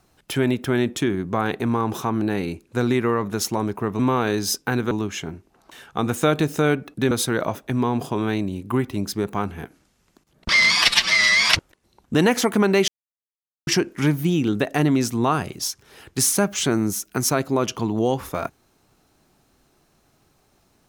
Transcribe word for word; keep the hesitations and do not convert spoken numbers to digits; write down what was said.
twenty twenty-two by Imam Khamenei, the leader of the Islamic Revolution and Evolution. On the thirty-third anniversary of Imam Khomeini, greetings be upon him. The next recommendation should reveal the enemy's lies, deceptions, and psychological warfare.